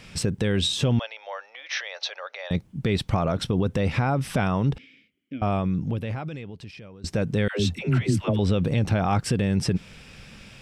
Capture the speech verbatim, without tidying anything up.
is that there's so many more nutrients in organic-based products, but what they have found, um, what they have been able to show is that there's increased levels of antioxidants and